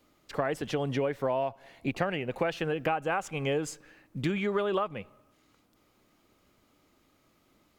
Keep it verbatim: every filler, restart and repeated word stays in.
Christ that you'll enjoy for all eternity. And the question that God's asking is, do you really love me?